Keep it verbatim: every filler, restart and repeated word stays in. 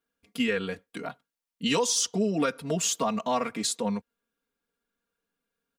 kiellettyä. Jos kuulet mustan arkiston